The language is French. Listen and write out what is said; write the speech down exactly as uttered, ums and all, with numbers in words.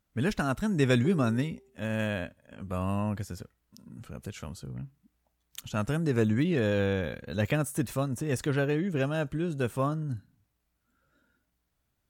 Mais là, j'étais en train d'évaluer, à un moment donné... Euh, bon, qu'est-ce que c'est ça? Il faudrait peut-être que je ferme ça, ouais. J'étais en train d'évaluer euh, la quantité de fun. T'sais. Est-ce que j'aurais eu vraiment plus de fun